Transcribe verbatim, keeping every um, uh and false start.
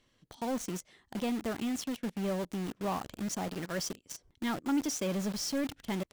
policies, again, their answers reveal the rot inside universities. Now, let me just say, it is absurd to pretend